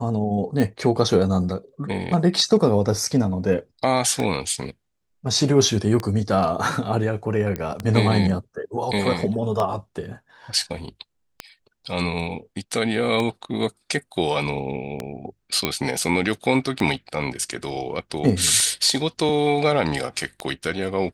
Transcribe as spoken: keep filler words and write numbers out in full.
あのね、教科書やなんだ。まあ、ええ、歴史とかが私好きなので、ああ、そうなんですね。まあ、資料集でよく見たあれやこれやが目の前にあえって、うわ、え、これ本ええ、物だって。確かに。あの、イタリアは僕は結構あの、そうですね、その旅行の時も行ったんですけど、あと、ええ、仕事絡みが結構イタリアが多